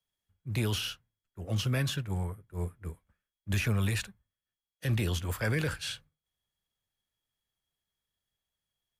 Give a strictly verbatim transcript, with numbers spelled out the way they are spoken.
Deels door onze mensen, door, door, door de journalisten. En deels door vrijwilligers.